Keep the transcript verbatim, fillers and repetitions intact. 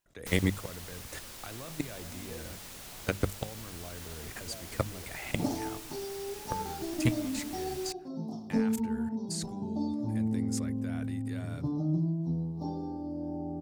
to Amy quite a bit. I love the idea that the Fulmer Library has become like a hangout for teenage kids after school and things like that. Uh,